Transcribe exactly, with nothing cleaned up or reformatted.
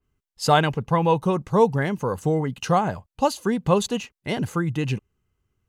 Sign up with promo code PROGRAM for a four-week trial, plus free postage and a free digital.